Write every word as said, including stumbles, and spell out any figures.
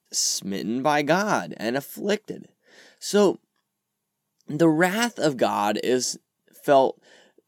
smitten by God and afflicted. So the wrath of God is felt